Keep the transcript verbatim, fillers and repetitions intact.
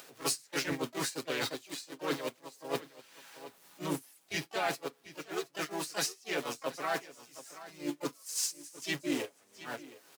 просто скажи ему, Дух Святой, я хочу сегодня вот просто вот, вот, вот ну, питать, вот питать, даже у соседа собрать и вот тебе, понимаешь?